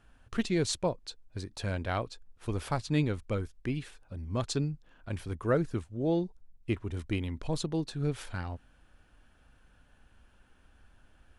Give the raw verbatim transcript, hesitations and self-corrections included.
Prettier spot, as it turned out, for the fattening of both beef and mutton, and for the growth of wool, it would have been impossible to have found.